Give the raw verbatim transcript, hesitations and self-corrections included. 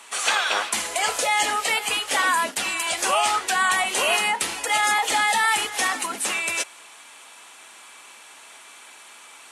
Eu quero ver quem tá aqui no baile, pra zarar e pra curtir.